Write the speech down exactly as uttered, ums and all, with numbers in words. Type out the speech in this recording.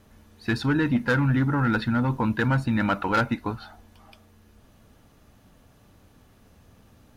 Se suele editar un libro relacionado con temas cinematográficos.